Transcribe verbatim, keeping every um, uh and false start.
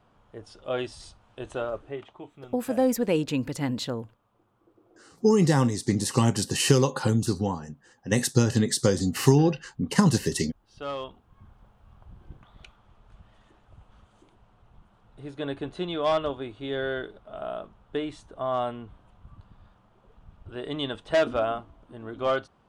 It's ice. It's a page or for those with ageing potential. Maureen Downey has been described as the Sherlock Holmes of wine, an expert in exposing fraud and counterfeiting. So he's going to continue on over here uh, based on the Inyan of Teva in regards